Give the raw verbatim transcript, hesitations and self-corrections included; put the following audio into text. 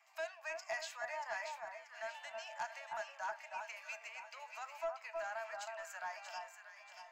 Film ਵਿੱਚ ਐਸ਼ਵਰਿਆ ਰਾਏ ਨੰਦਨੀ ਅਤੇ ਮੰਦਾਕਿਨੀ ਦੇਵੀ ਦੇ ਦੋ ਵੱਖ-ਵੱਖ ਕਿਰਦਾਰਾਂ ਵਿੱਚ ਨਜ਼ਰ ਆਏਗੀ।